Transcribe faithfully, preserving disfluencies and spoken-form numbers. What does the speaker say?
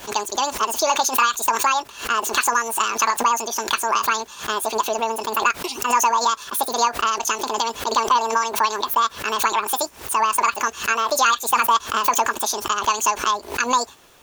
I'm going to be doing. Uh, there's a few locations that I actually still want to fly in. Uh, there's some castle ones, um, travel up to Wales and do some castle uh, flying, uh, see if we can get through the ruins and things like that. And there's also a, uh, a city video, uh, which I'm thinking of doing, maybe going early in the morning before anyone gets there, and uh, flying around the city. So, uh, so that'll have to come. And uh, D J I actually still has their uh, photo competition uh, going, so uh, I may